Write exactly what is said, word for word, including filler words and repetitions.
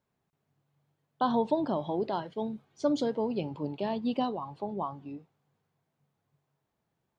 八號風球好大風，深水埗營盤街依家橫風橫雨